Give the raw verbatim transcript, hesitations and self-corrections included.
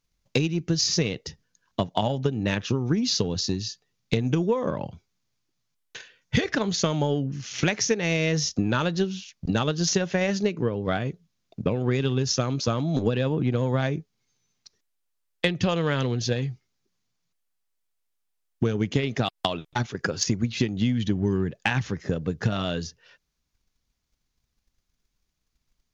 eighty percent of all the natural resources in the world. Here comes some old flexing ass, knowledge of knowledge of self ass Negro, right? Don't read a list, something, something, whatever, you know, right? And turn around and say, well, we can't call it Africa. See, we shouldn't use the word Africa because